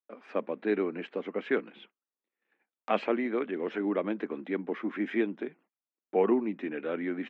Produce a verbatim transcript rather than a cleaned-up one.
Zapatero en estas ocasiones. Ha salido, llegó seguramente con tiempo suficiente, por un itinerario distinto